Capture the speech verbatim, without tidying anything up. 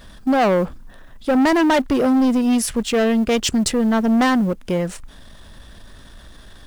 No, your manner might be only the ease which your engagement to another man would give."